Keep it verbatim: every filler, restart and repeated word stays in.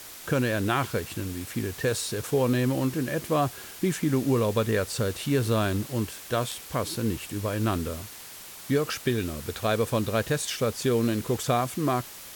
könne er nachrechnen, wie viele Tests er vornehme und in etwa, wie viele Urlauber derzeit hier seien, und das passe nicht übereinander. Jörg Spillner, Betreiber von drei Teststationen in Cuxhaven, mag